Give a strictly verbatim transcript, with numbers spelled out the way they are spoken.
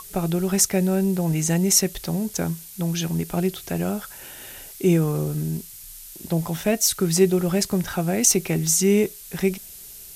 par Dolores Cannon dans les années soixante-dix, donc j'en ai parlé tout à l'heure. Et euh, donc en fait, ce que faisait Dolores comme travail, c'est qu'elle faisait ré-